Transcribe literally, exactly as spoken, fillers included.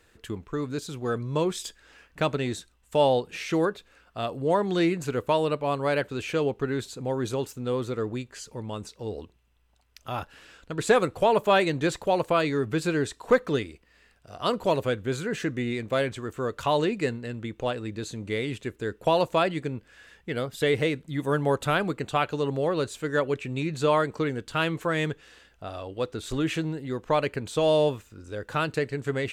to improve. This is where most companies fall short. Uh, warm leads that are followed up on right after the show will produce more results than those that are weeks or months old. Uh, number seven, qualify and disqualify your visitors quickly. Uh, unqualified visitors should be invited to refer a colleague and, and be politely disengaged. If they're qualified, you can, you know, say, hey, you've earned more time. We can talk a little more. Let's figure out what your needs are, including the time frame, uh, what the solution your product can solve, their contact information.